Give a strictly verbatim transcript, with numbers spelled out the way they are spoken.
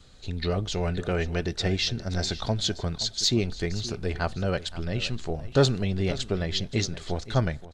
taking drugs or undergoing meditation, and as a consequence seeing things that they have no explanation for, doesn't mean the explanation isn't forthcoming.